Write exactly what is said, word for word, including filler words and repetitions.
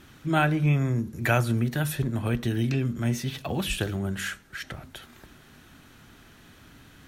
Im ehemaligen Gasometer finden heute regelmäßig Ausstellungen statt.